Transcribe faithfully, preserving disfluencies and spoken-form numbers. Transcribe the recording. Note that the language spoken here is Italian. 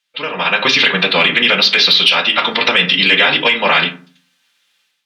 Nella cultura romana questi frequentatori venivano spesso associati a comportamenti illegali o immorali.